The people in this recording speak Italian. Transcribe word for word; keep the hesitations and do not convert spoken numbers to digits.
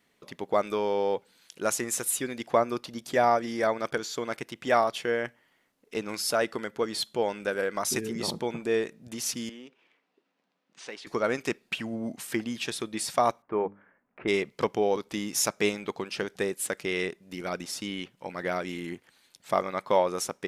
tipo quando la sensazione di quando ti dichiari a una persona che ti piace e non sai come può rispondere, ma se Sì, ti esatto. risponde di sì, sei sicuramente più felice e soddisfatto che proporti sapendo con certezza che dirà di sì, o magari fare una cosa sapendo